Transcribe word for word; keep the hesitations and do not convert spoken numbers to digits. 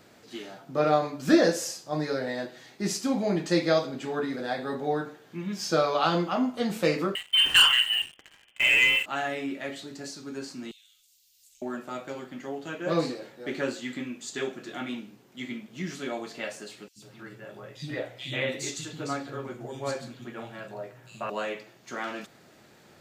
Yeah. But um, this, on the other hand, is still going to take out the majority of an aggro board. Mm-hmm. So I'm I'm in favor. I actually tested with this in the four and five color control type decks. Oh yeah, yeah. Because you can still put. I mean, you can usually always cast this for the three that way. Yeah. And it's just a nice early board wipe since we don't have like Light, Drowning.